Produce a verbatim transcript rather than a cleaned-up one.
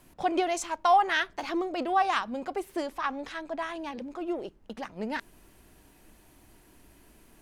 คนเดียวในชาโต้นะแต่ถ้ามึงไปด้วยอ่ะมึงก็ไปซื้อฟาร์มข้างๆก็ได้ไงแล้วมึงก็อยู่อีกอีกหลังนึงอ่ะ